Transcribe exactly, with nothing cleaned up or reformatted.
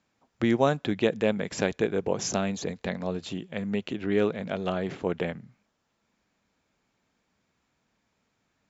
We want to get them excited about science and technology and make it real and alive for them.